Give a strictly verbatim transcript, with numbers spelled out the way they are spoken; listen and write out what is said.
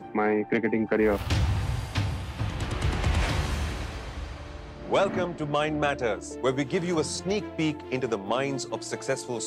my cricketing career. Welcome to Mind Matters, where we give you a sneak peek into the minds of successful